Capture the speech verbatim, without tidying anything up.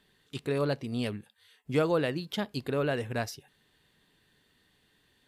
y creo la tiniebla. Yo hago la dicha y creo la desgracia.